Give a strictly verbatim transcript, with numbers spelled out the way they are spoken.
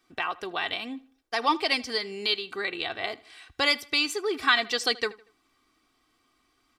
about the wedding. I won't get into the nitty gritty of it, but it's basically kind of just like the